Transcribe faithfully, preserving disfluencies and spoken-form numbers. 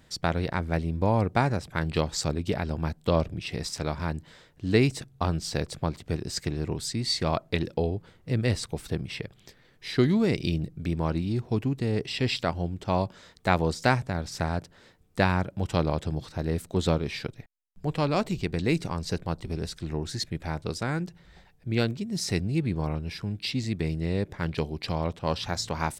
برای اولین بار بعد از پنجاه سالگی علامت دار میشه، اصطلاحاً Late Onset Multiple Sclerosis یا ال او ام اس گفته میشه. شیوع این بیماری حدود شش دهم تا دوازده درصد در مطالعات مختلف گزارش شده. مطالعاتی که به Late Onset Multiple Sclerosis میپردازند، میانگین سنی بیمارانشون چیزی بین پنجاه و چهار تا شصت و هفت